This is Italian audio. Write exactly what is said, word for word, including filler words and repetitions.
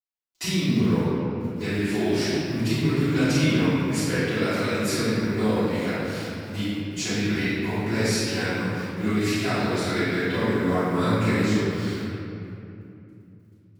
timbro delle voci, un timbro più latino rispetto alla tradizione più nordica di celebri complessi che hanno glorificato questo repertorio, lo hanno anche reso